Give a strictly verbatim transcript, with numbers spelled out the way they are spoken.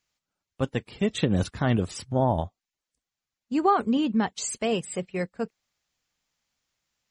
But the kitchen is kind of small. You won't need much space if you're cooking.